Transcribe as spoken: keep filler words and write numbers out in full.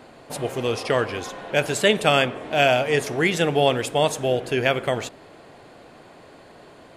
for those charges. At the same time, uh, it's reasonable and responsible to have a conversation